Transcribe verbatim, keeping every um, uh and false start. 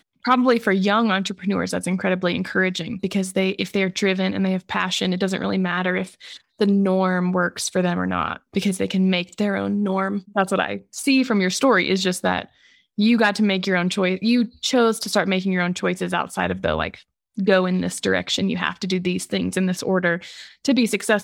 probably for young entrepreneurs, that's incredibly encouraging because they, if they're driven and they have passion, it doesn't really matter if the norm works for them or not, because they can make their own norm. That's what I see from your story, is just that you got to make your own choice. You chose to start making your own choices outside of the like, go in this direction. You have to do these things in this order to be successful.